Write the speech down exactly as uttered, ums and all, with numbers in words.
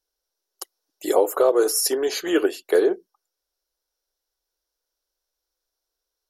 Die Aufgabe ist ziemlich schwierig, gell?